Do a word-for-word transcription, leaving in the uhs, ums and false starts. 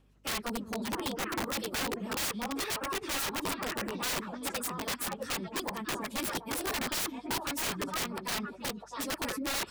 การกวินพงษ์อธิบดีกรมการเงินการคลังระบุว่าถ้าหากประเทศไทยสามารถเปิดประเทศได้จะเป็นสัญลักษณ์สำคัญยิ่งกว่าการเปิดประเทศอีกนั่นก็หมายความว่ามีความสำคัญเหมือนกันเป็นชีวโครงสร้าง